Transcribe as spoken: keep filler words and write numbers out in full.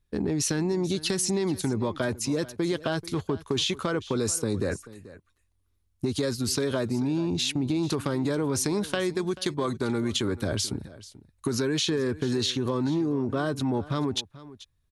نویسنده میگه کسی نمیتونه با قطعیت بگه قتل و خودکشی کار پل اسنایدر بوده. یکی از دوستای قدیمیش میگه این تفنگه رو واسه این خریده بود که باگدانویچ رو بترسونه. گزارش پزشکی قانونی اونقدر مبهم و